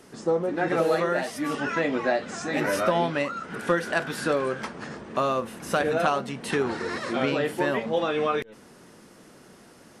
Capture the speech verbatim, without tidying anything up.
You're not gonna like that beautiful thing with that cigarette. Installment, first episode of Siphontology two being filmed. Hold on, you want to?